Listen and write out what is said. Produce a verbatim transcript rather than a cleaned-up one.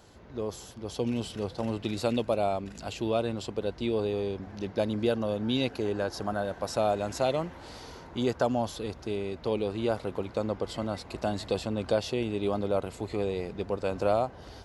Los, los ómnibus los estamos utilizando para ayudar en los operativos de, del plan invierno del M I D E que la semana pasada lanzaron, y estamos este, todos los días recolectando personas que están en situación de calle y derivándolas a refugios de, de puerta de entrada.